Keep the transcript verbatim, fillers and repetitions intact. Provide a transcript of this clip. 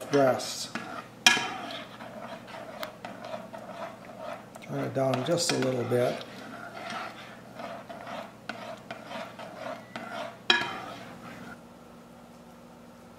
rest. Turn it down just a little bit.